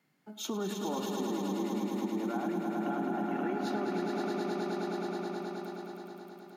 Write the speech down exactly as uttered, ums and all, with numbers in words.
sono esposti nei rari